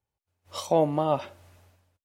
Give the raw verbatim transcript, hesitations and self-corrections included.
Chomh maith